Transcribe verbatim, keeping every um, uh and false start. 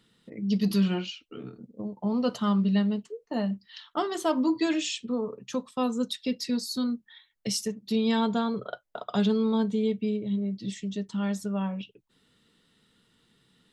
gibi durur. Onu da tam bilemedim de. Ama mesela bu görüş, bu çok fazla tüketiyorsun, işte dünyadan arınma diye bir hani düşünce tarzı var.